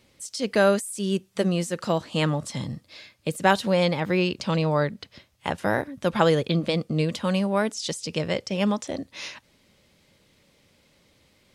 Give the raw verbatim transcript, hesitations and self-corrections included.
to go see the musical Hamilton. It's about to win every Tony Award ever. They'll probably like invent new Tony Awards just to give it to Hamilton.